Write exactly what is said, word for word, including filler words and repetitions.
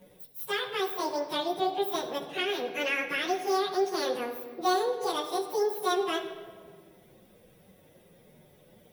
Start by saving thirty-three percent with Prime on our body care and candles. Then get a fifteen stem bud